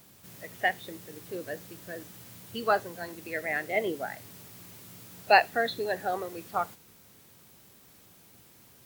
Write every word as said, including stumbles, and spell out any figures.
exception for the two of us because he wasn't going to be around anyway. But first we went home and we talked